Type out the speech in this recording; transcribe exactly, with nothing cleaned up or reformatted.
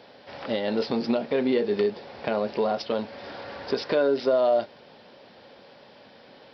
and this one's not going to be edited, kind of like the last one, just because uh,